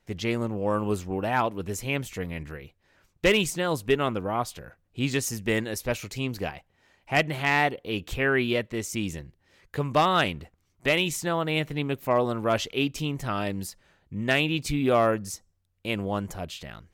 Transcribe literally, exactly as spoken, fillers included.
that Jaylen Warren was ruled out with his hamstring injury. Benny Snell's been on the roster. He just has been a special teams guy. Hadn't had a carry yet this season. Combined, Benny Snell and Anthony McFarland rush eighteen times, ninety-two yards, and one touchdown.